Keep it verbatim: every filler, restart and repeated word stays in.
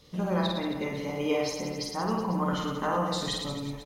dentro de las penitenciarías del estado como resultado de su historia.